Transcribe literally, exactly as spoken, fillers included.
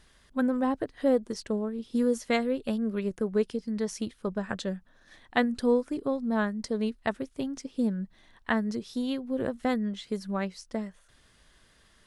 When the rabbit heard the story, he was very angry at the wicked and deceitful badger, and told the old man to leave everything to him, and he would avenge his wife's death.